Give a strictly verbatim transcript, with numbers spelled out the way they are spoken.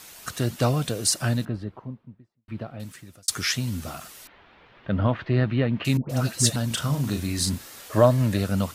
dauerte es einige Sekunden, bis ihm wieder einfiel, was geschehen war. Dann hoffte er wie ein Kind, es wäre ein Traum gewesen. Ron wäre noch